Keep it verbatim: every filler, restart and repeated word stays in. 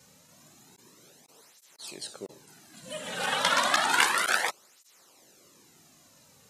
It's cool.